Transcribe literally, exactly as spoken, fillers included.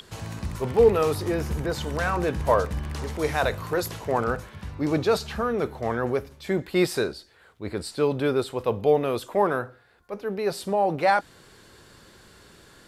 The bullnose is this rounded part. If we had a crisp corner, we would just turn the corner with two pieces. We could still do this with a bullnose corner, but there'd be a small gap.